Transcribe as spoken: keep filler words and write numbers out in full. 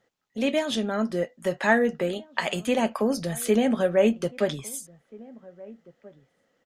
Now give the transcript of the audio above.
L'hébergement de The Pirate Bay a été la cause d'un célèbre raid de police.